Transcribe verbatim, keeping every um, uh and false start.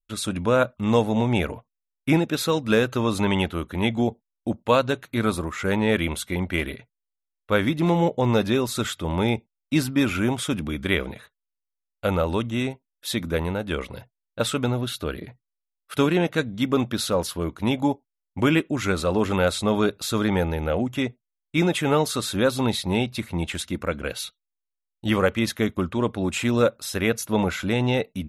судьба новому миру и написал для этого знаменитую книгу «Упадок и разрушение Римской империи». По-видимому, он надеялся, что мы избежим судьбы древних. Аналогии всегда ненадежны, особенно в истории. В то время как Гиббон писал свою книгу, были уже заложены основы современной науки и начинался связанный с ней технический прогресс. Европейская культура получила средства мышления и